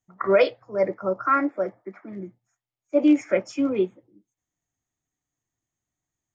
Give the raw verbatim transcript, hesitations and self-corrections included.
great political conflict between the cities for two reasons.